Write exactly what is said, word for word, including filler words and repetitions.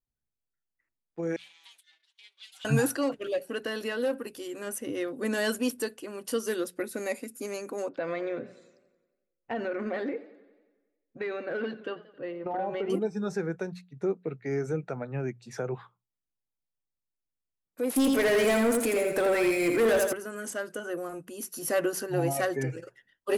Pues, No es como por la fruta del diablo, porque no sé, bueno, has visto que muchos de los personajes tienen como tamaños anormales de un adulto eh, no, pero promedio. aún así no se ve tan chiquito porque es del tamaño de Kizaru. Pues sí, pero digamos que dentro de, de las personas altas de One Piece, Kizaru solo Ah, es alto, ok. ¿no? Por